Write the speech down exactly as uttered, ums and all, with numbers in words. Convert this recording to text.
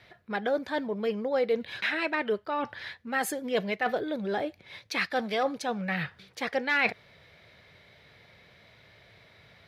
mà đơn thân một mình nuôi đến hai ba đứa con mà sự nghiệp người ta vẫn lừng lẫy, chả cần cái ông chồng nào, chả cần ai.